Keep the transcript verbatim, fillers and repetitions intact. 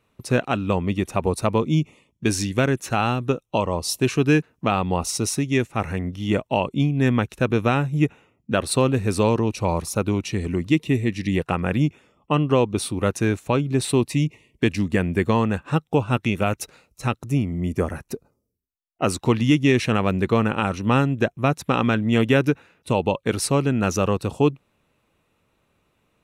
علامه طباطبایی به زیور طبع آراسته شده و مؤسسه فرهنگی آیین مکتب وحی در سال هزار و چهارصد و چهل و یک هجری قمری آن را به صورت فایل صوتی به جویندگان حق و حقیقت تقدیم می دارد. از کلیه شنوندگان ارجمند دعوت به عمل می آید تا با ارسال نظرات خود